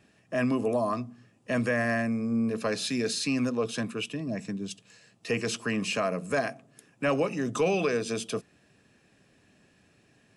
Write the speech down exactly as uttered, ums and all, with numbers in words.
and move along. And then if I see a scene that looks interesting, I can just take a screenshot of that. Now, what your goal is, is to